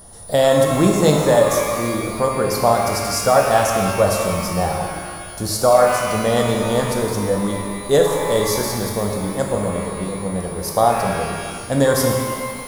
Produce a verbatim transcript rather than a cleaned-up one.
And we think that the appropriate spot is to start asking questions now, to start demanding answers, and then we, if a system is going to be implemented, it be implemented responsibly. And there are some